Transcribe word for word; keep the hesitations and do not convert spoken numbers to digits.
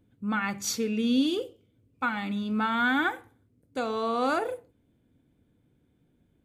माछली पानी में तर